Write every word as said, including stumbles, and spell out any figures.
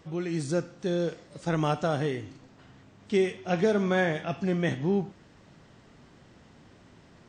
रब्बुल इज़्ज़त फरमाता है कि अगर मैं अपने महबूब